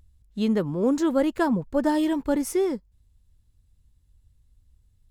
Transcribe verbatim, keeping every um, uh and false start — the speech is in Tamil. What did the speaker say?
இந்த மூன்று வரிக்கா முப்பதாயிரம் பரிசு?